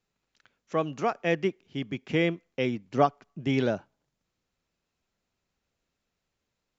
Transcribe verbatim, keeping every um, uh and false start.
From drug addict he became a drug dealer.